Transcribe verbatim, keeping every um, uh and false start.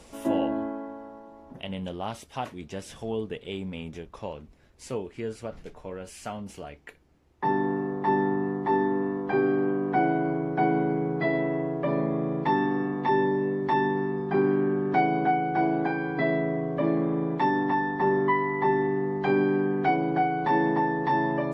four. And in the last part, we just hold the A major chord. So here's what the chorus sounds like.